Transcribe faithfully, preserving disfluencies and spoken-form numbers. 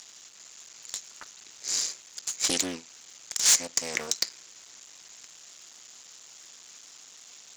фильм десятый род.